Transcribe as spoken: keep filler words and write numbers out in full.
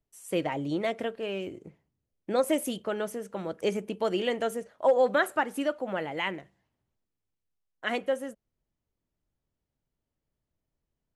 sedalina, creo que... No sé si conoces como ese tipo de hilo, entonces, o, o más parecido como a la lana. Ah, entonces,